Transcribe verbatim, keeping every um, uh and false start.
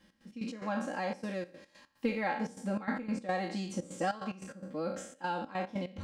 the future, once I sort of figure out this, the marketing strategy to sell these cookbooks, um, I can